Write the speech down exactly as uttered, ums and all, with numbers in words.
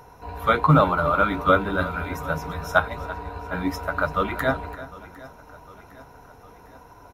Fue colaborador habitual de las revistas "Mensaje", "Revista Católica",